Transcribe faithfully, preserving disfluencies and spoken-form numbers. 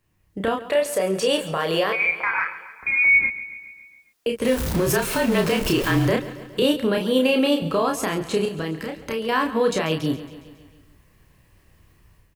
Doctor Sanjeev Balyan क्षेत्र मुजफ्फरनगर के अंदर एक महीने में गौ सैंक्चुरी बनकर तैयार हो जाएगी।